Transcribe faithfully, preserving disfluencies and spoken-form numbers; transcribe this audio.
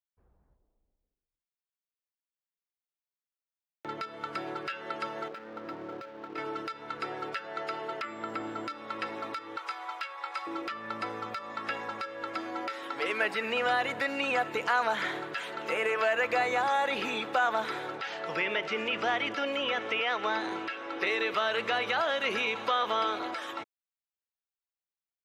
मैं जिन्नी वारी दुनिया ते आवा तेरे वर्गा यार ही पावा वे मैं जिन्नी वारी दुनिया ते आवा तेरे वर्गा यार ही पावा।